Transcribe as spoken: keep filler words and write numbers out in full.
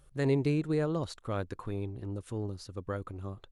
"Then indeed we are lost," cried the queen, in the fullness of a broken heart.